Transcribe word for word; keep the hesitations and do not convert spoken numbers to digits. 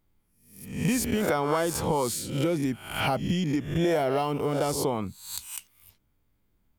dis pink and white horse just dey happy dey play around under sun.